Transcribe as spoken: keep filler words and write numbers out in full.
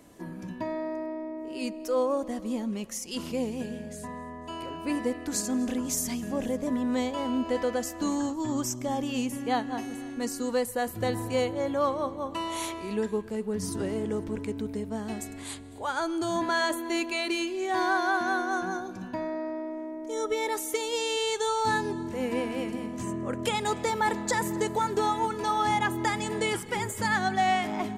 Y todavía me exiges que olvide tu sonrisa y borre de mi mente todas tus caricias. Me subes hasta el cielo y luego caigo al suelo porque tú te vas cuando más te quería. Te hubiera sido antes, ¿por qué no te marchaste cuando aún no eras tan indispensable?